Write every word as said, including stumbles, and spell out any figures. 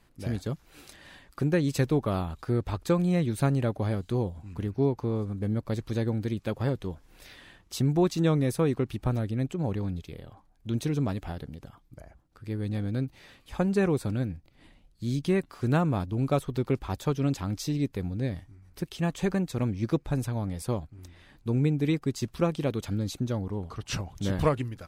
네. 셈이죠. 근데 이 제도가 그 박정희의 유산이라고 하여도 음. 그리고 그 몇몇 가지 부작용들이 있다고 하여도 진보 진영에서 이걸 비판하기는 좀 어려운 일이에요. 눈치를 좀 많이 봐야 됩니다. 네. 그게 왜냐면은 현재로서는 이게 그나마 농가 소득을 받쳐주는 장치이기 때문에 음. 특히나 최근처럼 위급한 상황에서 음. 농민들이 그 지푸라기라도 잡는 심정으로 그렇죠. 지푸라기입니다.